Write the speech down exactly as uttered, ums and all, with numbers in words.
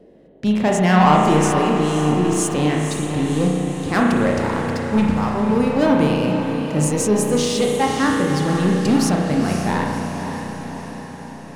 Because now, obviously, we, we stand to be counterattacked. We probably will be, because this is the shit that happens when you do something like that.